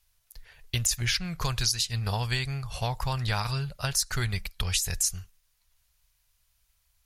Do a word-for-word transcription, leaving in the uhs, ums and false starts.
Inzwischen konnte sich in Norwegen Håkon Jarl als König durchsetzen.